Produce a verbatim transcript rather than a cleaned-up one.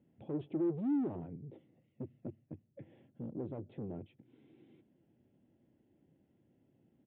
post a review on. Was that too much?